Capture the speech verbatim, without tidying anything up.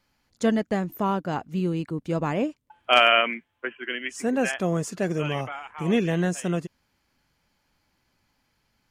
Jonathan Farr က V O A ကိုပြောပါတယ်။ Sanders တော်ဝင်စစ်တပ်ကတော်မှာဒီနေ့လန်ဒန်စံတော်